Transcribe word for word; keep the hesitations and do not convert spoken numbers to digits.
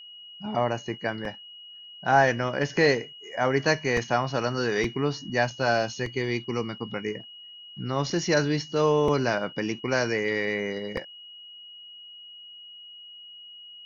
Ahora sí cambia. Ay, no, es que ahorita que estábamos hablando de vehículos, ya hasta sé qué vehículo me compraría. No sé si has visto la película de...